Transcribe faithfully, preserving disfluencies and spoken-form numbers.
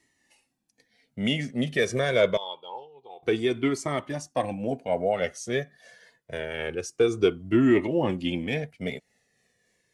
mis, mis quasiment à l'abandon. On payait deux cents dollars par mois pour avoir accès à l'espèce de bureau, en guillemets. Puis maintenant,